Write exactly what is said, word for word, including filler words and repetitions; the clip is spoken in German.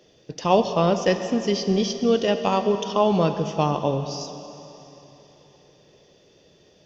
Taucher setzen sich nicht nur der Barotrauma-Gefahr aus.